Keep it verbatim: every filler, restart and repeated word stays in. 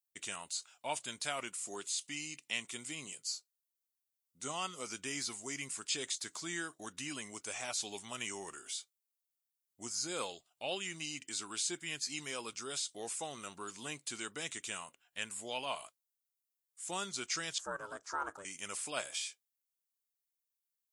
accounts often touted for its speed and convenience. Gone are the days of waiting for checks to clear or dealing with the hassle of money orders. With Zelle, all you need is a recipient's email address or phone number linked to their bank account, and voila! Funds are transferred electronically in a flash.